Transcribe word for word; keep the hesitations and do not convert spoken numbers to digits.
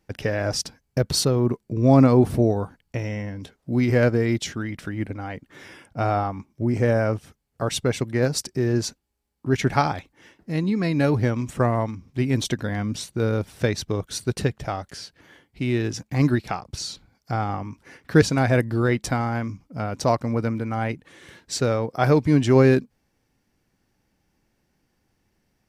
Podcast, episode one oh four, and we have a treat for you tonight. Um, we have our special guest is Richard High, and you may know him from the Instagrams, the Facebooks, the TikToks. He is Angry Cops. Um, Chris and I had a great time uh, talking with him tonight, so I hope you enjoy it.